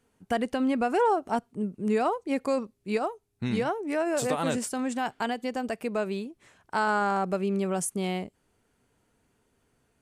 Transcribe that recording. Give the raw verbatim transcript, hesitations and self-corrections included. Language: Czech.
tady to mě bavilo a jo, jako jo, hmm. jo, jo, jo, jako, Anet? Že to možná, Anet mě tam taky baví a baví mě vlastně